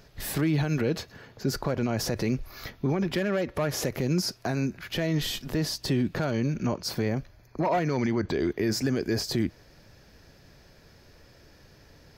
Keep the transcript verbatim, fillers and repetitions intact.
three hundred. So this is quite a nice setting. We want to generate by seconds and change this to cone, not sphere. What I normally would do is limit this to